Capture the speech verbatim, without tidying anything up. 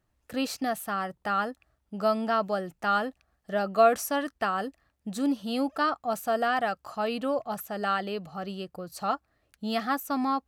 कृष्णसार ताल, गङ्गाबल ताल र गड्सर ताल, जुन हिउँका असला र खैरो असलाले भरिएको छ, यहाँसम्म